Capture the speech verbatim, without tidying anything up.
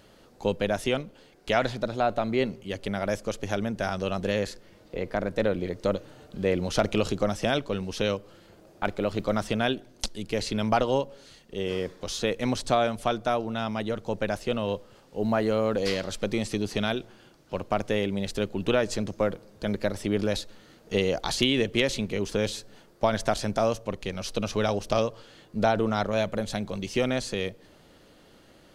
cooperación, que ahora se traslada también, y a quien agradezco especialmente a don Andrés eh, Carretero, el director del Museo Arqueológico Nacional, con el Museo Arqueológico Nacional, y que sin embargo eh, pues, eh, hemos echado en falta una mayor cooperación o, o un mayor eh, respeto institucional por parte del Ministerio de Cultura, y siento poder tener que recibirles eh, así, de pie, sin que ustedes puedan estar sentados, porque a nosotros nos hubiera gustado dar una rueda de prensa en condiciones, eh,